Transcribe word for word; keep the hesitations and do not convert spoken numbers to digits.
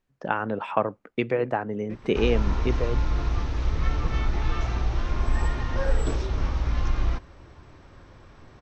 عن الحرب، ابعد عن الانتقام، ابعد.